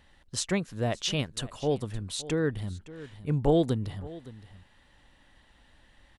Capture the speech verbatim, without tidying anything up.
The strength of that chant took hold of him, stirred him, emboldened him.